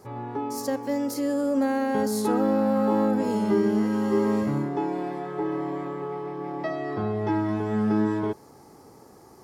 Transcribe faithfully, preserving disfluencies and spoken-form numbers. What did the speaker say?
Step into my story.